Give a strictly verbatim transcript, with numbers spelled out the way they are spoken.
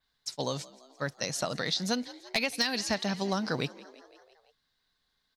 It's full of birthday celebrations. And I guess now we just have to have a longer week.